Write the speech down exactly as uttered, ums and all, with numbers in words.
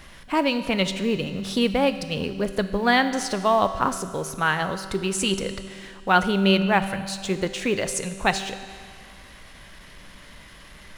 Having finished reading, he begged me, with the blandest of all possible smiles, to be seated, while he made reference to the treatise in question.